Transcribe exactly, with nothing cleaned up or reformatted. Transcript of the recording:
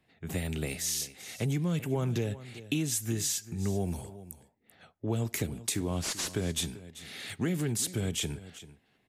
than less. And you might wonder, is this normal? Welcome to Ask Spurgeon. Reverend Spurgeon,